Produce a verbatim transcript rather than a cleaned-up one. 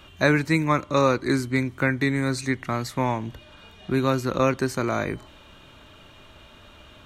Everything on earth is being continuously transformed because the earth is alive.